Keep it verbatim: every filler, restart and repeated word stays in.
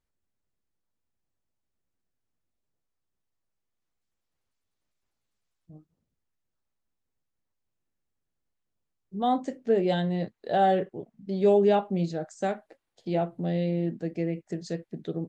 Mantıklı yani, eğer bir yol yapmayacaksak, ki yapmayı da gerektirecek bir durum